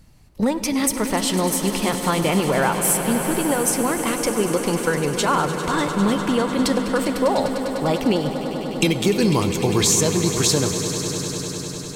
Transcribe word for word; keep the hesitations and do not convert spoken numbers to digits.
LinkedIn has professionals you can't find anywhere else, including those who aren't actively looking for a new job, but might be open to the perfect role, like me. In a given month, over seventy percent of